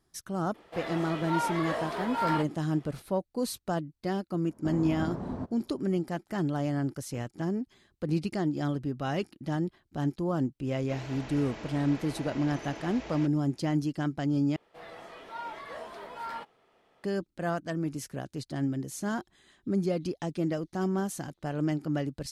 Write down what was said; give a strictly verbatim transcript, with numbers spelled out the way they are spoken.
Club, P M Albanisi mengatakan pemerintahan berfokus pada komitmennya untuk meningkatkan layanan kesehatan, pendidikan yang lebih baik dan bantuan biaya hidup. Perdana Menteri juga mengatakan pemenuhan janji kampanyenya ke perawatan medis gratis dan mendesak menjadi agenda utama saat Parlimen kembali bersama.